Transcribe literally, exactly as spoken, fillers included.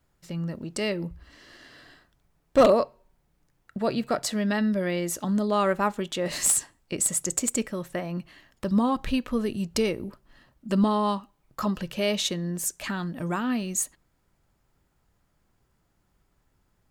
thing that we do. But what you've got to remember is, on the law of averages, it's a statistical thing. The more people that you do, the more complications can arise.